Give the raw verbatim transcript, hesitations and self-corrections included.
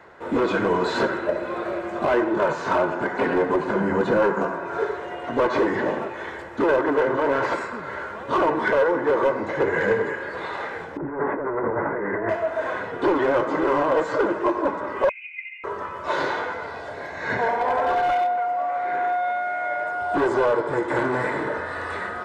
ये जुलूस आइंदा साल तक के लिए मुलतवी हो जाएगा। बचे तो अगले बरस हम है या गम के है, तो ये अपना गुजारते करने